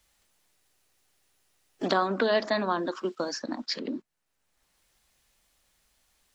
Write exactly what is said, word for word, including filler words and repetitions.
Down to earth and wonderful person, actually.